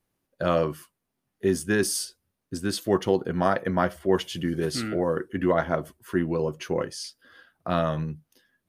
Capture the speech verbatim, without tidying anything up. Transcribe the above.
of, is this, is this foretold? Am I, am I forced to do this, mm. or do I have free will of choice? Um,